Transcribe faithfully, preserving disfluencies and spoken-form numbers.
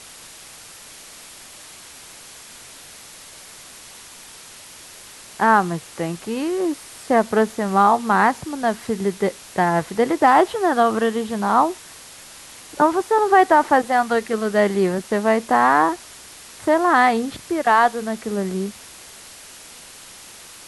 Ah, mas tem que se aproximar ao máximo na filide- da fidelidade, né, da obra original. Não, você não vai estar fazendo aquilo dali, você vai estar, sei lá, inspirado naquilo ali.